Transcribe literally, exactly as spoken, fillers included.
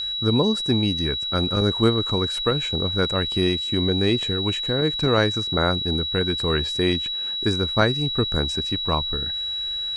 The most immediate and unequivocal expression of that archaic human nature which characterizes man in the predatory stage is the fighting propensity proper.